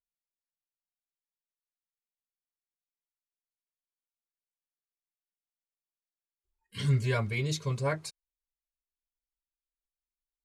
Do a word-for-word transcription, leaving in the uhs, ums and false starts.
Wir haben wenig Kontakt.